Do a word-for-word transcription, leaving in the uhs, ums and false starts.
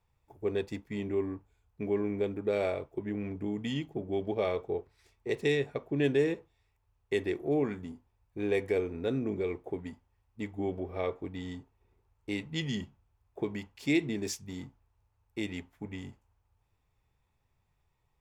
ko nati pindol ngol ganduɗa ko ɓimum duuɗi ko goobu haako ete hakkunde nde e nde oldi leggal nandugal koɓi ɗi goobu haako ɗi e ɗiɗi koɓi keeɗi lesdi eɗi puɗi